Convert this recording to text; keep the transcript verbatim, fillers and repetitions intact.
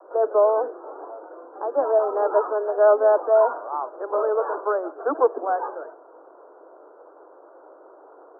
They're both. I get really nervous when the girls are up there. Wow, Kimberly looking for a superplex.